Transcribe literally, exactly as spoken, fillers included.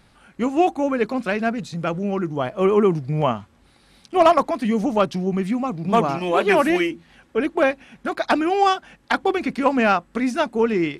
Je vois comment les contrats n'avaient Zimbabwe ou le doigt, ou le noir. Non, là, le compte, je vois tu mais vieux ma noir. Donc, à moi, à quoi bien que qui ont président collé